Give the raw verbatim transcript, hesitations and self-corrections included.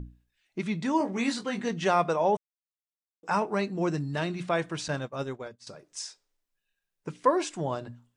If you do a reasonably good job at all, outrank more than ninety-five percent of other websites. The first one